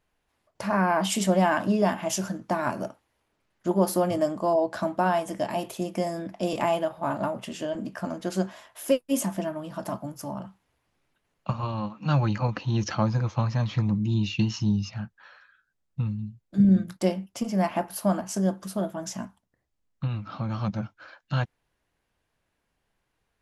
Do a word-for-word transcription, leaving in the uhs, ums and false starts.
它需求量依然还是很大的。如果说你能够 combine 这个 I T 跟 A I 的话，那我就觉得你可能就是非常非常容易好找工作了。哦，那我以后可以朝这个方向去努力学习一下。嗯嗯，对，听起来还不错呢，是个不错的方向。嗯，好的好的，那